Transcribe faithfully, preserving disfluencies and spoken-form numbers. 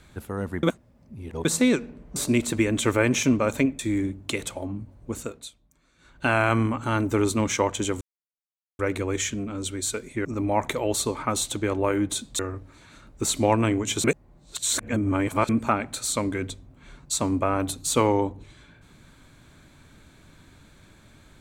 For every, you know. We say it needs to be intervention, but I think to get on with it. Um, and there is no shortage of regulation as we sit here. The market also has to be allowed to this morning, which is it might have impact, some good, some bad. So